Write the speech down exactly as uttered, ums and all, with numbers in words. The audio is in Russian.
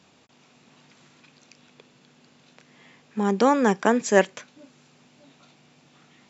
мадонна концерт